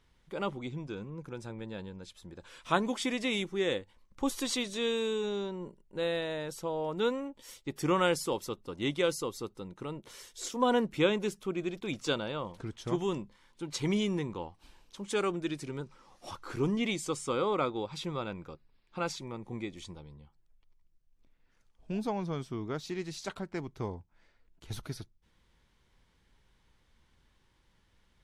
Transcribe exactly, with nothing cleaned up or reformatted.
꽤나 보기 힘든 그런 장면이 아니었나 싶습니다. 한국 시리즈 이후에 포스트 시즌에서는 드러날 수 없었던, 얘기할 수 없었던 그런 수많은 비하인드 스토리들이 또 있잖아요. 그렇죠. 두 분 좀 재미있는 거, 청취자 여러분들이 들으면 와, 그런 일이 있었어요 라고 하실 만한 것 하나씩만 공개해 주신다면요. 홍성훈 선수가 시리즈 시작할 때부터 계속해서